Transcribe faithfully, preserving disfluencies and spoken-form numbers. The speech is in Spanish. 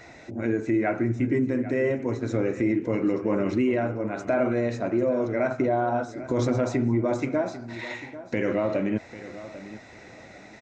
Es decir, al principio intenté, pues eso, decir pues los buenos días, buenas tardes, adiós, gracias, cosas así muy básicas, pero claro, también